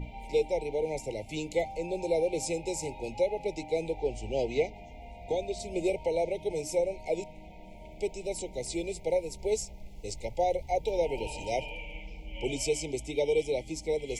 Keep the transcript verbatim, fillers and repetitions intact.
bicicleta arribaron hasta la finca en donde el adolescente se encontraba platicando con su novia, cuando sin mediar palabra comenzaron a disparar repetidas ocasiones para después escapar a toda velocidad. Policías investigadores de la Fiscalía del Estado